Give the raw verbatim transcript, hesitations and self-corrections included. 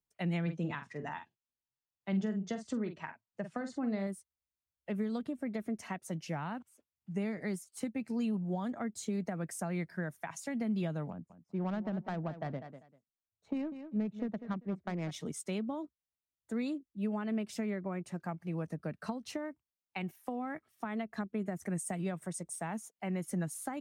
and everything after that. And just, just to recap, the first one is, if you're looking for different types of jobs, there is typically one or two that will excel your career faster than the other one. So you want to identify what that is. Two, make sure the company is financially stable. Three, you want to make sure you're going to a company with a good culture. And four, find a company that's going to set you up for success. And it's in a cycle